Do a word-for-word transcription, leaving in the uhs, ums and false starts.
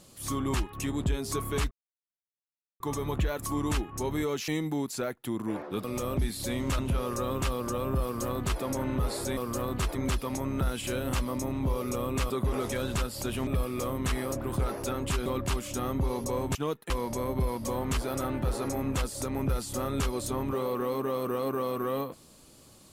سلود کی بود جنس فیک کو به ما کرد فرو بابی آشین بود سگ تو رو دوتا لال بیسیم من جا را را را را را دوتامون مسیم را دوتیم دوتامون نشه هممون بالا لا تا کلا کج دستشون لالا میاد رو خطم چه گال پشتم بابا نوت بابا بابا میزنن پسمون دستمون دستمن لباسم را را را را را را